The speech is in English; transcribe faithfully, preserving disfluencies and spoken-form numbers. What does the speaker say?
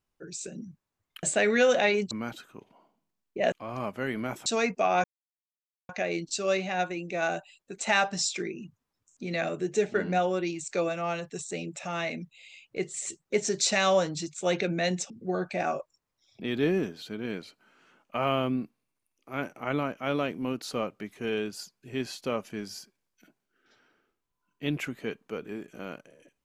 person. Yes, I really, I mathematical. Yes. Ah, very mathematical. I enjoy Bach. I enjoy having uh, the tapestry, you know, the different mm. melodies going on at the same time. It's it's a challenge. It's like a mental workout. It is. It is. Um, I I like I like Mozart because his stuff is intricate, but it, uh,